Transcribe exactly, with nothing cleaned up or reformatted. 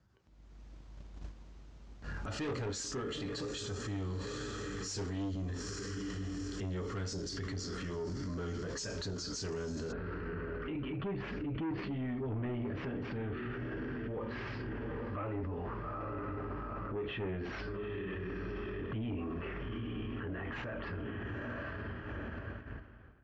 I feel kind of spiritually touched. I feel serene in your presence because of your mode of acceptance and surrender. It, it gives it gives you or me a sense of what's valuable, which is being and acceptance.